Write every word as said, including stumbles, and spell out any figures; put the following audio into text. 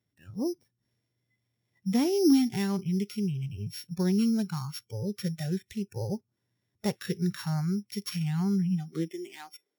fulfilled, they went out into communities bringing the gospel to those people that couldn't come to town, you know, lived in the outskirts